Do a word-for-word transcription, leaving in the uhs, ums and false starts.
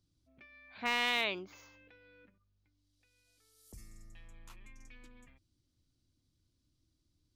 hands,